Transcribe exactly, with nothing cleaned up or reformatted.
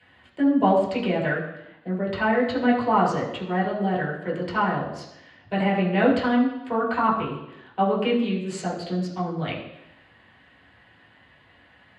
them both together, and retired to my closet to write a letter for the tiles. But having no time for a copy, I will give you the substance only.